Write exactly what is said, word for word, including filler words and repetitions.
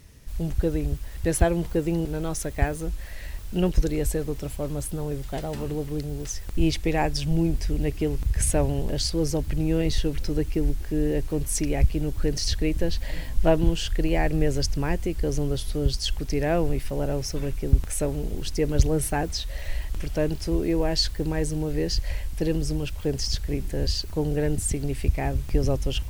um bocadinho, pensar um bocadinho na nossa casa. Não poderia ser de outra forma se não evocar Álvaro Labelinho Lúcio. E inspirados muito naquilo que são as suas opiniões sobre tudo aquilo que acontecia aqui no Correntes de Escritas, vamos criar mesas temáticas onde as pessoas discutirão e falarão sobre aquilo que são os temas lançados. Portanto, eu acho que mais uma vez teremos umas correntes de escritas com um grande significado que os autores